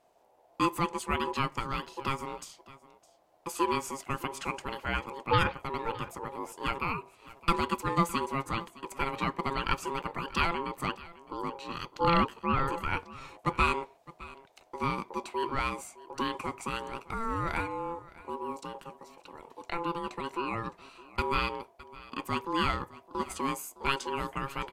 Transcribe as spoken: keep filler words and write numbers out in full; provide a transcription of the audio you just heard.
it's like this running joke that, like, he doesn't, as soon as his girlfriend's turned twenty-five, and he breaks up with them and, like, gets someone who's younger. And, like, it's one of those things where it's, like, it's kind of a joke, but then, like, I've seen, like, a breakdown, and it's, like, legit, you know, like, really that. But then, the, the tweet was Dan Cook saying, like, oh, um, maybe it was Dan Cook was fifty-one, I'm dating a twenty-four-year-old, and then it's, like, Leo next to his nineteen-year-old girlfriend,